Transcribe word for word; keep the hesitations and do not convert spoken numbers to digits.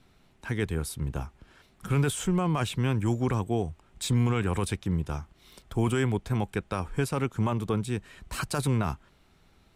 하게 되었습니다. 그런데 술만 마시면 욕을 하고 진문을 열어 제낍니다. 도저히 못해 먹겠다. 회사를 그만두던지 다 짜증나.